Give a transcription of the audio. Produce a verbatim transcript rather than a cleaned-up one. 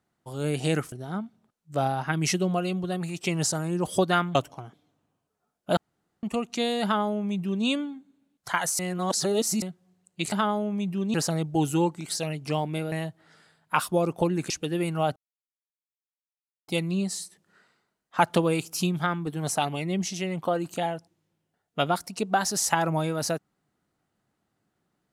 حرف دادم و همیشه دنبال این بودم که چین رسانه‌ای رو خودم یاد کنم. و اینطور که هممون میدونیم تأثیر ناسرسی یکی هممون میدونیم رسانه بزرگ، یک رسانه جامع و اخبار کلی کش بده به این راحتی نیست. حتی با یک تیم هم بدون سرمایه نمیشه چنین کاری کرد. و وقتی که بحث سرمایه وسط